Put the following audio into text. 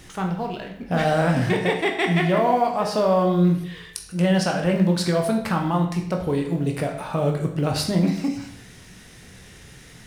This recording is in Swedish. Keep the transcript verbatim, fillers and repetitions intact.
fortfarande håller. Uh, ja, alltså grejen är så här, regnbågsgrafen kan man titta på i olika hög upplösning.